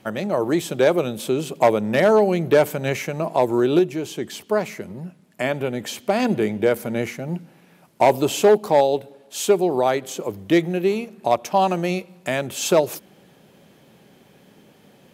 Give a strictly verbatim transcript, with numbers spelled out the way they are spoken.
are recent evidences of a narrowing definition of religious expression and an expanding definition of the so-called civil rights of dignity, autonomy, and self